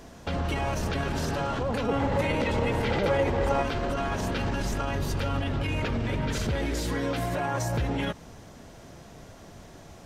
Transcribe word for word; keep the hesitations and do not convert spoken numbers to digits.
Life's gonna eat and make mistakes real fast, and you're